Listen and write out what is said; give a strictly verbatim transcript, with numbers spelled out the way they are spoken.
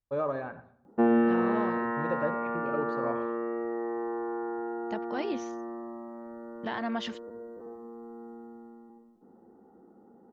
صغيرة يعني. اه. الكوميديا بتاعتها حلوة قوي بصراحة. طب كويس. لا انا ما شفت.